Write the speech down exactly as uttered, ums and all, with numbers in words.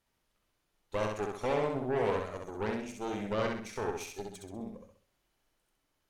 Doctor Colin Roy of the Rangeville United Church in Toowoomba.